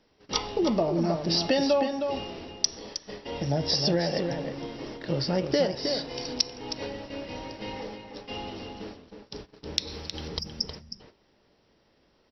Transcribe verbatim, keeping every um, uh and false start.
Bottom out the spindle, and let's thread it. It goes like this.